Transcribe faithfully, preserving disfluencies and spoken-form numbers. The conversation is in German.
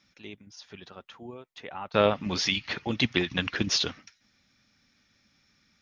Lebens für Literatur, Theater, Musik und die bildenden Künste.